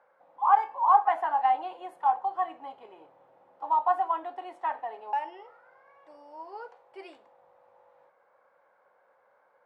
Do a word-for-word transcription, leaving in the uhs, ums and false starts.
और एक और पैसा लगाएंगे इस कार्ड को खरीदने के लिए। तो वापस से वन टू थ्री स्टार्ट करेंगे। One two three.